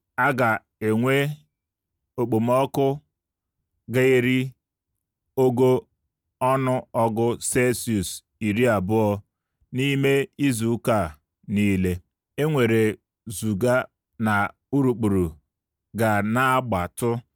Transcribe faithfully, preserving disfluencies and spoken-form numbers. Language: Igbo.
a ga-enwe okpomọkụ ga-eri ogo ọnụ ọgụ Celsius iri abụọ n'ime izu ụka niile. Enwere zuga na urukpuru ga na-agbatụ